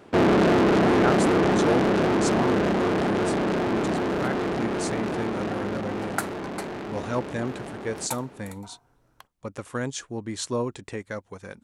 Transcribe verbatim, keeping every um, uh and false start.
That's the result of Dishonorable Conference, which is practically the same thing under another name, will help them to forget some things, but the French will be slow to take up with it.